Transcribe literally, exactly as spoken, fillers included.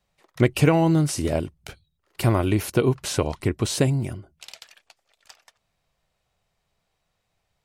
Med kranens hjälp kan han lyfta upp saker på sängen.